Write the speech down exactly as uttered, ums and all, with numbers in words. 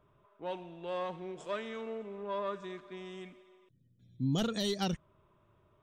والله خير الرازقين. mar ay